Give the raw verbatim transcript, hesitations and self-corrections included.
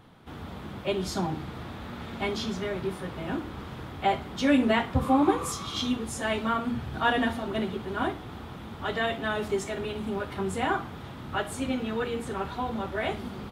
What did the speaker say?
any song. And she's very different now. At, during that performance, she would say, "Mum, I don't know if I'm going to hit the note. I don't know if there's going to be anything that comes out." I'd sit in the audience and I'd hold my breath